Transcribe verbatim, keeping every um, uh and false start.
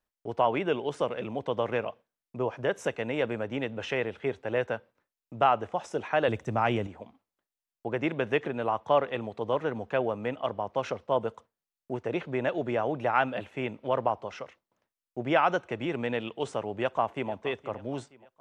وتعويض الأسر المتضررة بوحدات سكنية بمدينة بشاير الخير ثلاثة بعد فحص الحالة الاجتماعية ليهم. وجدير بالذكر أن العقار المتضرر مكون من أربعة عشر طابق وتاريخ بنائه بيعود لعام ألفين وأربعة عشر، وبيه عدد كبير من الأسر وبيقع في منطقة كرموز